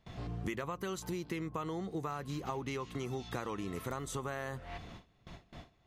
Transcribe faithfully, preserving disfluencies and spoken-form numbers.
Vydavatelství Tympanum uvádí audioknihu Karolíny Francové